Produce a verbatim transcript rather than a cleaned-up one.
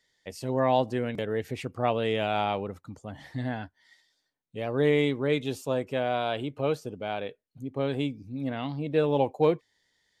And so we're all doing good. Ray Fisher probably uh, would have complained. Yeah, Ray, Ray just like uh, he posted about it. He posted, he, you know, he did a little quote